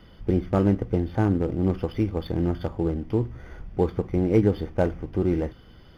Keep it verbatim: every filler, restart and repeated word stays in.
principalmente pensando en nuestros hijos, en nuestra juventud, puesto que en ellos está el futuro y la